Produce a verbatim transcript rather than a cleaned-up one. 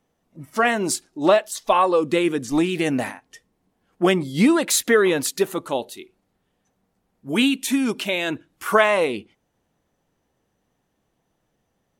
And friends, let's follow David's lead in that. When you experience difficulty, we too can pray